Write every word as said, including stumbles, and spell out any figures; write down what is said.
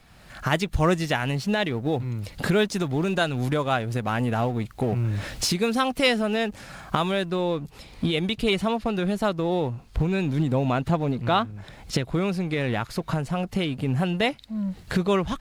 아직 벌어지지 않은 시나리오고 음. 그럴지도 모른다는 우려가 요새 많이 나오고 있고 음. 지금 상태에서는 아무래도 이 엠비케이 사모펀드 회사도 보는 눈이 너무 많다 보니까 음. 이제 고용 승계를 약속한 상태이긴 한데 음. 그걸 확